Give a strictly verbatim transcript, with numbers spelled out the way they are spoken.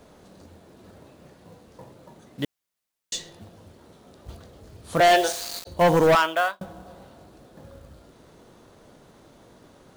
Friends of Rwanda,